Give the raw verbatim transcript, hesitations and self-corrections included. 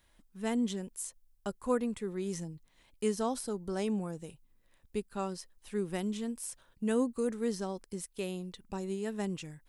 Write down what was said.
Vengeance, according to reason, is also blameworthy, because through vengeance no good result is gained by the avenger,